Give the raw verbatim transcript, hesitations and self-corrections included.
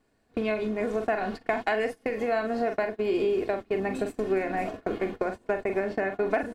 opinią innych Złota Rączka, ale stwierdziłam, że Barbie i Rob jednak zasługuje na jakikolwiek głos, dlatego że był bardzo